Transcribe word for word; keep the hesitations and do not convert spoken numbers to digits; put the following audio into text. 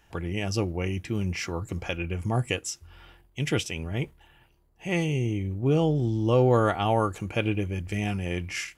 as a way to ensure competitive markets. Interesting, right? Hey, we'll lower our competitive advantage